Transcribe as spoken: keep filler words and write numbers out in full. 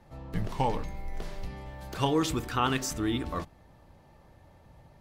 in color. Colors with Connex three are